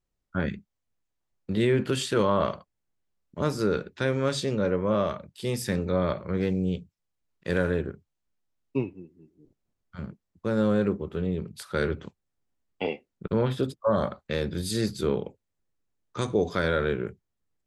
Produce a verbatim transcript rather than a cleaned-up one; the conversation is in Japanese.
はい。理由としては、まず、タイムマシンがあれば、金銭が無限に得られる。うん、うん、うん。うん、お金を得ることに使えると。ええ。もう一つは、えーと、事実を、過去を変えられる。